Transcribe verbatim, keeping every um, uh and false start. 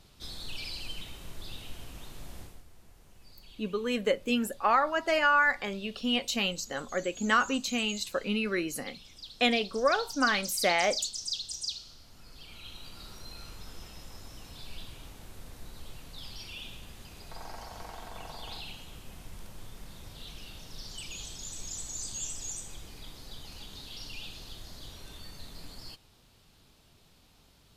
You believe that things are what they are and you can't change them, or they cannot be changed for any reason. And a growth mindset